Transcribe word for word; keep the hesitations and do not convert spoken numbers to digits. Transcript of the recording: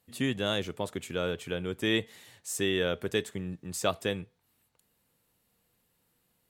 Hein, et je pense que tu l'as, tu l'as noté, c'est euh, peut-être une, une certaine